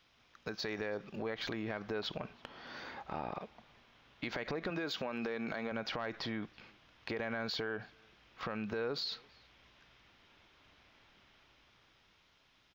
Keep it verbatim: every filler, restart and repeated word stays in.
let's say that we actually have this one. Uh, if I click on this one, then I'm gonna try to get an answer from this.